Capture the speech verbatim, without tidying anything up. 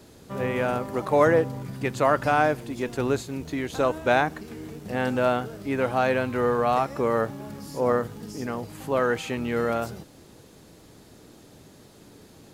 They uh, record it, gets archived, you get to listen to yourself back, and uh, either hide under a rock or, or you know, flourish in your uh,